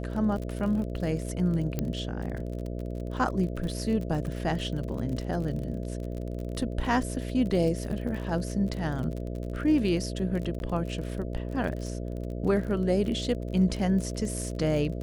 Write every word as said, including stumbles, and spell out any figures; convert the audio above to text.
come up from her place in Lincolnshire, hotly pursued by the fashionable intelligence, to pass a few days at her house in town previous to her departure for Paris, where her ladyship intends to stay